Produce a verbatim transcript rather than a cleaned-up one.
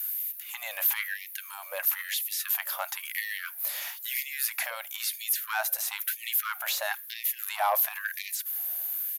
pinning a figure at the moment for your specific hunting area. You can use the code East Meets West to save twenty-five percent off of the outfitter. It's